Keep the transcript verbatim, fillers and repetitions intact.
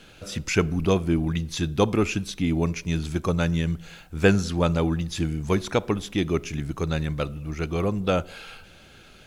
przebudowy ulicy Dobroszyckiej łącznie z wykonaniem węzła na ulicy Wojska Polskiego, czyli wykonaniem bardzo dużego ronda.